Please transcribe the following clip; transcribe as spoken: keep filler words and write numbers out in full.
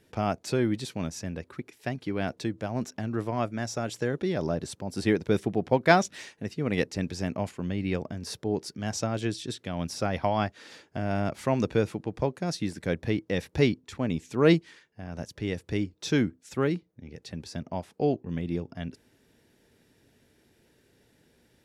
Part two, we just want to send a quick thank you out to Balance and Revive Massage Therapy, our latest sponsors here at the Perth Football Podcast. And if you want to get ten percent off remedial and sports massages, just go and say hi uh, from the Perth Football Podcast. Use the code P F P twenty-three. Uh, that's P F P twenty-three. And you get ten percent off all remedial and